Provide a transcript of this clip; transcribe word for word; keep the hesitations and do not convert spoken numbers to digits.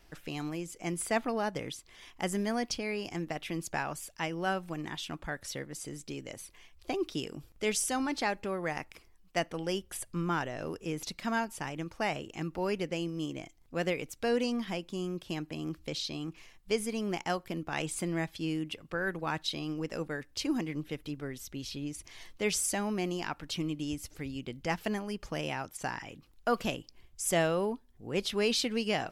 families, and several others. As a military and veteran spouse, I love when National Park Services do this. Thank you. There's so much outdoor rec that the lake's motto is to come outside and play, and boy do they mean it. Whether it's boating, hiking, camping, fishing, visiting the elk and bison refuge, bird watching with over two hundred fifty bird species, there's so many opportunities for you to definitely play outside. Okay, so which way should we go?